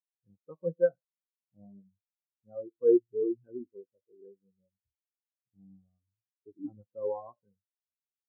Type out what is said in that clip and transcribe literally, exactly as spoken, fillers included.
and stuff like that. Um, now he plays really heavy for a couple of years, and then um, just kind of fell off. And